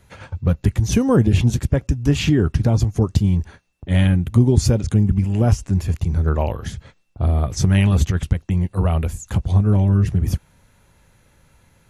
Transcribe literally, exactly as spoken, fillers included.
But the consumer edition is expected this year, two thousand fourteen, and Google said it's going to be less than fifteen hundred dollars. Uh, some analysts are expecting around a couple hundred dollars, maybe